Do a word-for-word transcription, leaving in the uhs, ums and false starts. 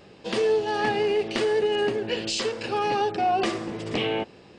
You like it in Chicago.